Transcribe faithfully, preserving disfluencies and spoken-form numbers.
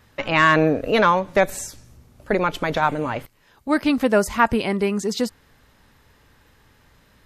And, you know, that's pretty much my job in life. Working for those happy endings is just